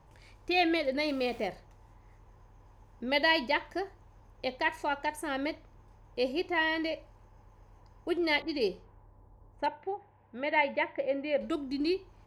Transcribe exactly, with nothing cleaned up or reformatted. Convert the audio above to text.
téeméer nay mètre médaille jàkk et quatre fois quatre cents mètres e hitande ujunnaje ɗiɗi sappo médaille jàkk e nder dogdi ndi